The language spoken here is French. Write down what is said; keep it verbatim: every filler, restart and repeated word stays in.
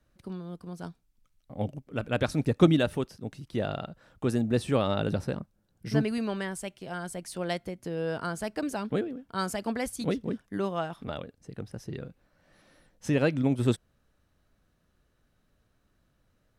Comment, comment ça ? En gros, la, la personne qui a commis la faute, donc qui a causé une blessure à, à l'adversaire. Joue. Non mais oui, mais on met un sac, un sac sur la tête, euh, un sac comme ça. Oui, oui, oui. Un sac en plastique. Oui, oui. L'horreur. Bah ouais, c'est comme ça, c'est, euh, c'est les règles donc de ce.